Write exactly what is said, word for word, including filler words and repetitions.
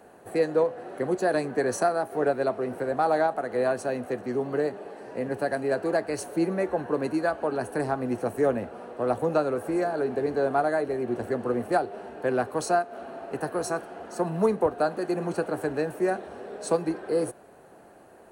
Diciendo que muchas eran interesadas fuera de la provincia de Málaga para crear esa incertidumbre en nuestra candidatura, que es firme, comprometida por las tres administraciones, por la Junta de Andalucía, el Ayuntamiento de Málaga y la Diputación Provincial. Pero las cosas, estas cosas son muy importantes, tienen mucha trascendencia, son... Es